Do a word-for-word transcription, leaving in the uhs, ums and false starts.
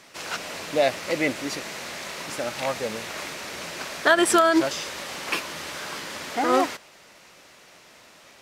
Yeah, Edwin, this is, this is a hard one. Not this one. Oh.